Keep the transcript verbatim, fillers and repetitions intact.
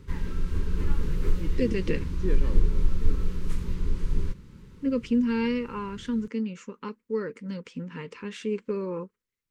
对对对，介绍一下。那个平台啊，上次跟你说 Upwork 那个平台，它是一个